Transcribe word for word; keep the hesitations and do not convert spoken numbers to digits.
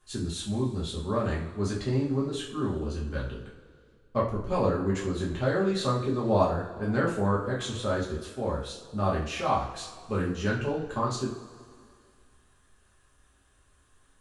and the smoothness of running was attained when the screw was invented. A propeller which was entirely sunk in the water and therefore exercised its force, not in shocks, but in gentle, constant